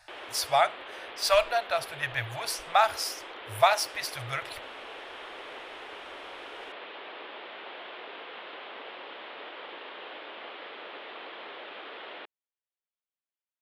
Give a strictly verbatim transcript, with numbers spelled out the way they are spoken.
Zwang, sondern dass du dir bewusst machst, was bist du wirklich.